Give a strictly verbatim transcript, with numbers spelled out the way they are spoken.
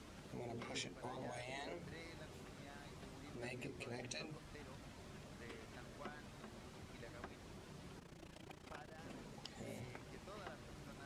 I'm going to push it all the way in, make it connected. Okay.